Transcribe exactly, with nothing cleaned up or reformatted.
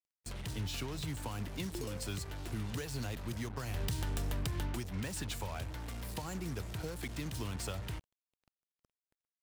ensures you find influencers who resonate with your brand. With Messagefy, finding the perfect influencer